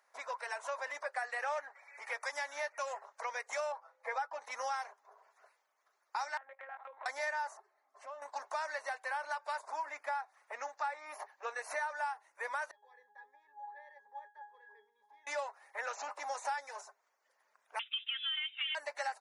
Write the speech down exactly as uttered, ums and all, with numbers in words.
que lanzó Felipe Calderón y que Peña Nieto prometió que va a continuar. Hablan de que las compañeras son culpables de alterar la paz pública en un país donde se habla de más de cuarenta mil mujeres muertas por el feminicidio en los últimos años. Hablan de que las